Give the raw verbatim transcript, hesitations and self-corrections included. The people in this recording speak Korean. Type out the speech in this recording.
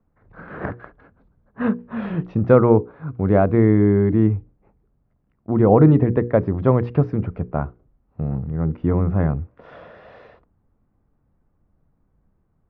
진짜로 우리 아들이 우리 어른이 될 때까지 우정을 지켰으면 좋겠다. 음, 이런 귀여운 사연.